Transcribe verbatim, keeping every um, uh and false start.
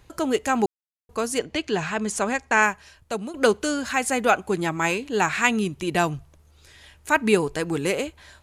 công nghệ cao một có diện tích là hai mươi sáu héc ta, tổng mức đầu tư hai giai đoạn của nhà máy là hai nghìn tỷ đồng. Phát biểu tại buổi lễ,